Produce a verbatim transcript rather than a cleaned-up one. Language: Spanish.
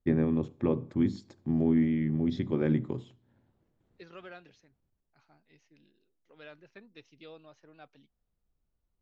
Tiene unos plot twists muy, muy psicodélicos. Es Robert Anderson. Ajá, es el Robert Anderson decidió no hacer una película